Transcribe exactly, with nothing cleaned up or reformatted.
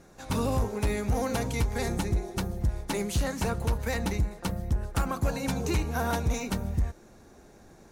Oh, ulimuna kipenzi, ni mshenza kupendi, ama kweli mtihani.